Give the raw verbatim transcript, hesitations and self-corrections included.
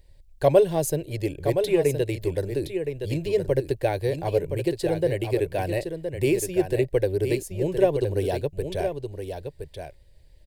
கமல்ஹாசன் இதில் வெற்றியடைந்ததைத் தொடர்ந்து, இந்தியன் படத்துக்காக அவர் மிகச்சிறந்த நடிகருக்கான தேசிய திரைப்பட விருதை மூன்றாவது முறையாகப் பெற்றார்.